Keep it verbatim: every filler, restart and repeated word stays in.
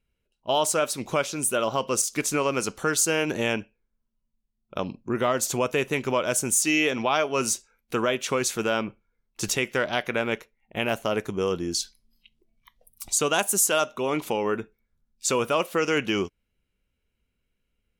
I'll also have some questions that'll help us get to know them as a person and um, regards to what they think about S N C and why it was the right choice for them to take their academic and athletic abilities. So that's the setup going forward. So without further ado,